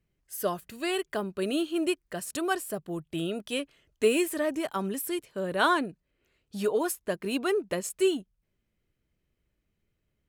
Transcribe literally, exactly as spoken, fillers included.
Soft ware company ہنٛد customer support team کہ تیز ردعملہٕ سۭتۍ حٲران۔ یہ اوس تقریبا دستی!